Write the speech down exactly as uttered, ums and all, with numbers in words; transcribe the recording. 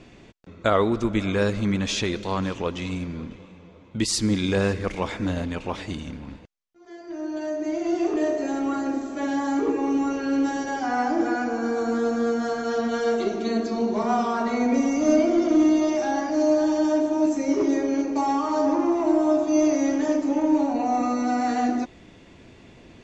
أعوذ بالله من الشيطان الرجيم. بسم الله الرحمن الرحيم. الذين توفاهم الملائكة ظالمي أنفسهم قالوا فيم كنتم